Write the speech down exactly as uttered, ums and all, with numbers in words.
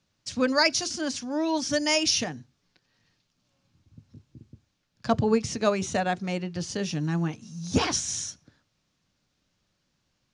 It's when righteousness rules the nation. A couple weeks ago, he said, I've made a decision. I went, yes.